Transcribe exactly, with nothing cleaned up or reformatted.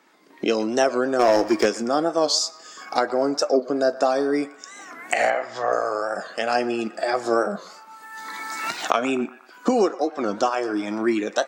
You'll never know, because none of us are going to open that diary ever. And I mean ever. I mean, who would open a diary and read it? That